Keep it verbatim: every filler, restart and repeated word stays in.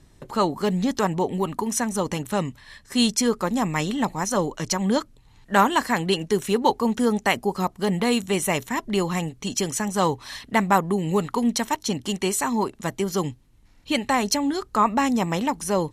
nhập khẩu gần như toàn bộ nguồn cung xăng dầu thành phẩm khi chưa có nhà máy lọc hóa dầu ở trong nước. Đó là khẳng định từ phía Bộ Công Thương tại cuộc họp gần đây về giải pháp điều hành thị trường xăng dầu, đảm bảo đủ nguồn cung cho phát triển kinh tế xã hội và tiêu dùng. Hiện tại trong nước có ba nhà máy lọc dầu